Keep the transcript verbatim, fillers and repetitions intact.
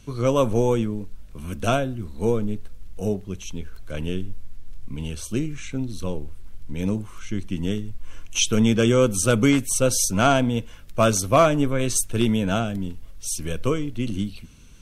головою вдаль гонит облачных коней. Мне слышен зов минувших дней, что не дает забыться с нами, позванивая стременами святой реликвии